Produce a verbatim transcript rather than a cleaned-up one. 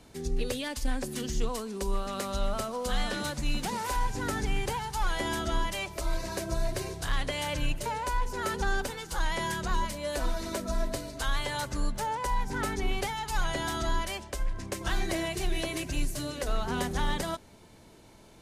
Give me a chance to show you all. My motivation is there for your body. My dedication go finish for your body. My occupation is there for your body. One day give me the keys to your heart. I know.